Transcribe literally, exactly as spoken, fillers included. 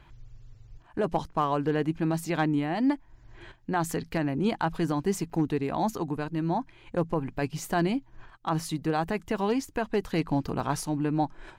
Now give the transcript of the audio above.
Le porte-parole de la diplomatie iranienne, Nasser Kanani, a présenté ses condoléances au gouvernement et au peuple pakistanais à la suite de l'attaque terroriste perpétrée contre le rassemblement